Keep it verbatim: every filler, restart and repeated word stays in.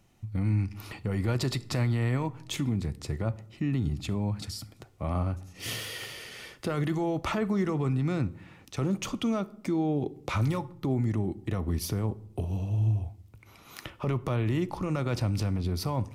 음, 여기가 제 직장이에요. 출근 자체가 힐링이죠. 하셨습니다. 와. 자, 그리고 팔구일오 번님은 저는 초등학교 방역도우미로 일하고 있어요. 오. 하루빨리 코로나가 잠잠해져서